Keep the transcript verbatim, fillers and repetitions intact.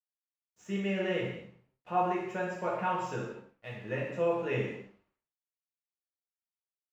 Simei Lane, Public Transport Council, and Lentor Plain.